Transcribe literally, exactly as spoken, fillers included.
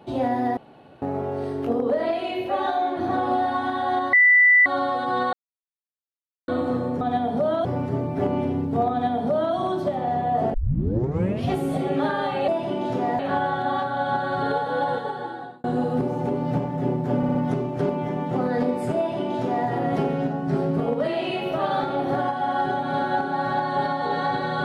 Yeah. Away from home, wanna hold, wanna hold ya, kissing my arms, wanna take ya away from home.